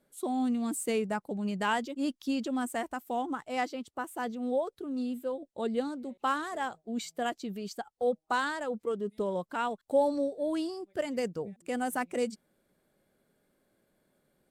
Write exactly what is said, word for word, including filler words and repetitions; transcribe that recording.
sonho, um anseio da comunidade e que, de uma certa forma, é a gente passar de um outro nível, olhando para o extrativista ou para o produtor local como o empreendedor, porque nós acreditamos